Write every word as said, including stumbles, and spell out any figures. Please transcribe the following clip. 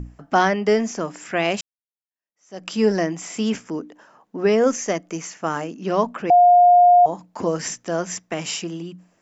abundance of fresh, succulent seafood will satisfy your craving for coastal specialty.